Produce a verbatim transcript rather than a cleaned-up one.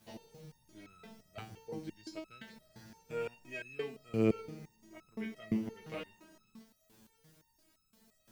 dá um ponto de vista técnico. Uh, e aí eu, uh, aproveitando o comentário